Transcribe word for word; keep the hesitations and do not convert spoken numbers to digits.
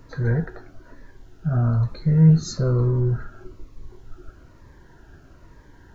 correct. Okay, so